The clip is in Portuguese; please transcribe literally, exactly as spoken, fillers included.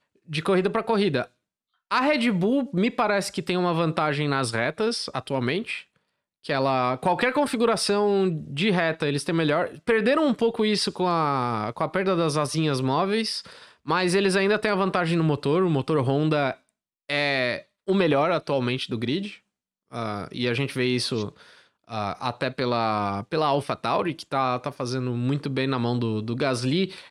de corrida para corrida. A Red Bull me parece que tem uma vantagem nas retas, atualmente. Que ela... Qualquer configuração de reta, eles têm melhor. Perderam um pouco isso com a, com a perda das asinhas móveis. Mas eles ainda têm a vantagem no motor. O motor Honda é o melhor atualmente do grid. Uh, e a gente vê isso uh, até pela, pela AlphaTauri, que tá, tá fazendo muito bem na mão do, do Gasly.